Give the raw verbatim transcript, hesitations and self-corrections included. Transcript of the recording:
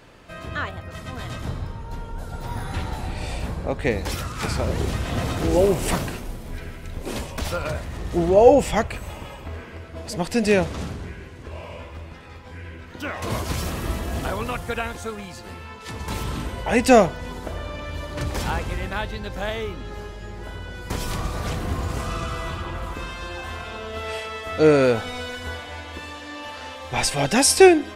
I have a plan. Okay. Das war... Wow, fuck. Wow, fuck. Was macht denn der? I will not go down so easily. Alter! I can imagine the pain. Äh. Was war das denn?